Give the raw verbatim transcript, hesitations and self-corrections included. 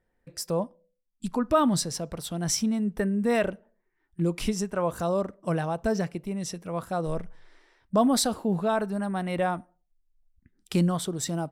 contexto y culpamos a esa persona sin entender lo que ese trabajador o las batallas que tiene ese trabajador, vamos a juzgar de una manera que no soluciona